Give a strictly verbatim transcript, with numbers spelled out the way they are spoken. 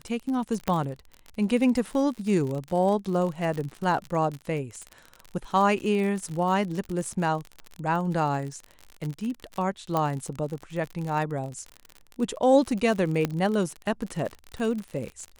taking off his bonnet and giving to full view a bald low head and flat broad face, with high ears, wide lipless mouth, round eyes, and deep arched lines above the projecting eyebrows, which altogether made Nello's epithet toad-faced.